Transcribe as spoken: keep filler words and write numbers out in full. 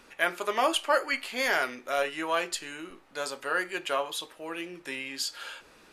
And for the most part we can. Uh, U I two does a very good job of supporting these